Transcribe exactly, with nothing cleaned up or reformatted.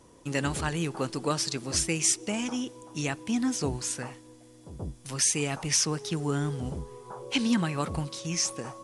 Ainda não falei o quanto gosto de você. Espere e apenas ouça. Você é a pessoa que eu amo. É minha maior conquista.